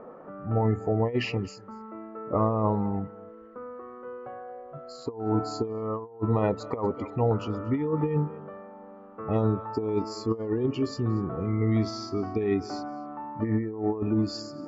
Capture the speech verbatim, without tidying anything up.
more informations. Um, so it's a roadmap Scala Technologies building, and uh, it's very interesting. In these days we will list